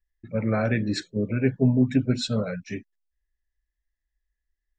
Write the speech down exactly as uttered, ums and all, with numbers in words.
Parlare e discorrere con molti personaggi.